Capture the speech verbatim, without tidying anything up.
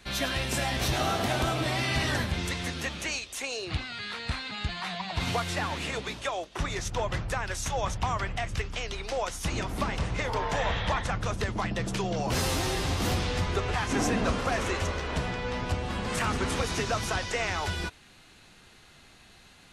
Giants at your command. The D-Team. Watch out, here we go. Prehistoric dinosaurs aren't extinct anymore. See them fight, hear a roar. Watch out, cause they're right next door. The past is in the present. Time's been twisted upside down.